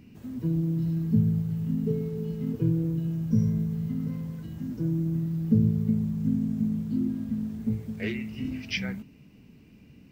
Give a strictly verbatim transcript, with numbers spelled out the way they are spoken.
Ей, дівча,